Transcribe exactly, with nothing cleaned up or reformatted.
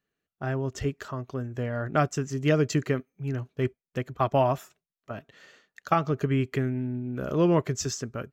I will take Conklin there. Not to the other two can, you know, they, they can pop off, but Conklin could be con, a little more consistent, but